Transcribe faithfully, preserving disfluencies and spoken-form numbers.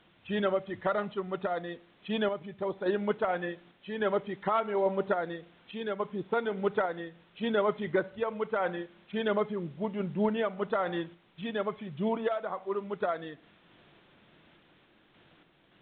shine mafi karamcin mutane, shine mafi tausayin mutane, shine mafi kamewan mutane, shine mafi sanin mutane, shine mafi gaskiyan mutane, shine mafi gudun duniyan mutane, shine mafi juriya da haƙurin mutane.